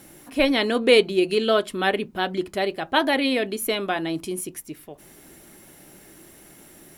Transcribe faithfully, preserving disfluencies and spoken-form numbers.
Kenya nobedie gi loch mar Republic tarik apar gariyo Disemba nineteen sixty-four.